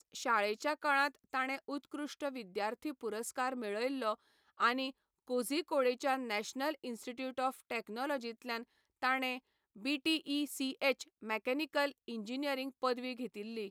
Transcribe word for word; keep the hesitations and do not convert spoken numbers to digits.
शाळेच्या काळांत ताणें उत्कृश्ट विद्यार्थी पुरस्कार मेळयल्लो आनी कोझीकोडेच्या नॅशनल इन्स्टिट्यूट ऑफ टेक्नॉलॉजींतल्यान ताणें बीटीईसीएच मेकॅनिकल इंजिनियरिंग पदवी घेतिल्ली.